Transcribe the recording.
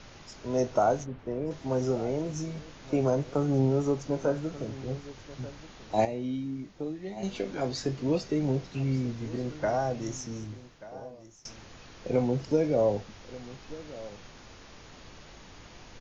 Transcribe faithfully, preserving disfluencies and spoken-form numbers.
metade do tempo, mais ou menos, e queimando com as meninas outras metade do tempo, né? Aí todo dia a gente jogava, eu sempre gostei muito de, de brincar desses. Era muito legal. Era muito legal.